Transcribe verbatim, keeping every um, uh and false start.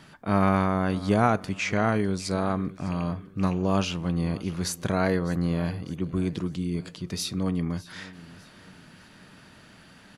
А, я отвечаю за а, налаживание и выстраивание и любые другие какие-то синонимы